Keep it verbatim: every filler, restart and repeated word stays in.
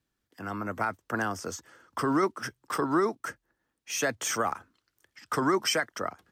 and I'm going to have to pronounce this, Kuruk, Kuruk Kshetra. Kuruk Kshetra.